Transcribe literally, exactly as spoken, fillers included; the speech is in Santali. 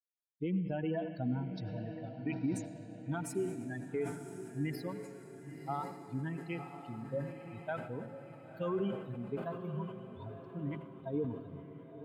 ᱮᱢ ᱫᱟᱲᱮᱭᱟᱜ ᱠᱟᱱᱟ ᱡᱟᱦᱟᱸ ᱞᱮᱠᱟ ᱵᱨᱤᱴᱤᱥ ᱱᱟᱥᱮ ᱤᱭᱩᱱᱟᱭᱴᱮᱰ ᱱᱮᱥᱚᱱᱥ ᱟᱨ ᱤᱭᱩᱱᱟᱭᱴᱮᱰ ᱠᱤᱝᱰᱚᱢ ᱱᱮᱛᱟᱨ ᱫᱚ ᱠᱟᱹᱣᱰᱤ ᱟᱹᱨᱤ ᱞᱮᱠᱟᱛᱮ ᱦᱚᱸ ᱵᱷᱟᱨᱚᱛ ᱠᱷᱚᱱᱮ ᱛᱟᱭᱚᱢ ᱟᱠᱟᱱᱟ।